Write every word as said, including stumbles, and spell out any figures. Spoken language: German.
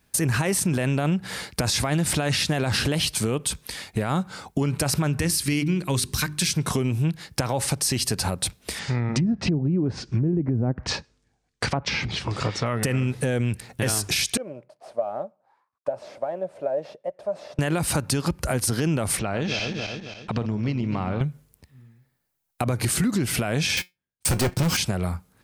in heißen Ländern das Schweinefleisch schneller schlecht wird, ja, und dass man deswegen aus praktischen Gründen darauf verzichtet hat. Hm. Diese Theorie ist milde gesagt Quatsch. Ich wollte gerade sagen. Denn ähm, ja. es stimmt zwar, dass Schweinefleisch etwas schneller verdirbt als Rinderfleisch, ja, ja, ja, ja. aber nur minimal. Aber Geflügelfleisch verdirbt noch schneller.